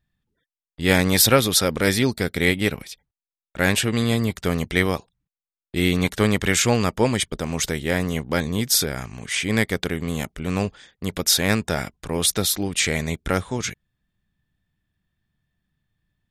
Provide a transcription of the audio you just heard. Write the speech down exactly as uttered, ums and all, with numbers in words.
Я не сразу сообразил, как реагировать. Раньше в меня никто не плевал. И никто не пришел на помощь, потому что я не в больнице, а мужчина, который в меня плюнул, не пациент, а просто случайный прохожий.